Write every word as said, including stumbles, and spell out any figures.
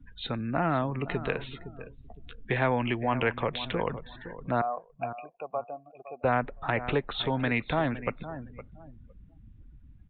So now look at this. We have only one record stored. Now I click the button, look at that. I click so many times, but